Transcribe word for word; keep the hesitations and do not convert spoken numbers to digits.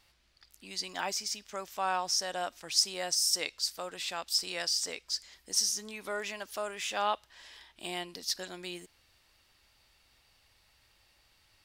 using I C C Profile Setup for C S six, Photoshop C S six. This is the new version of Photoshop, and it's going to be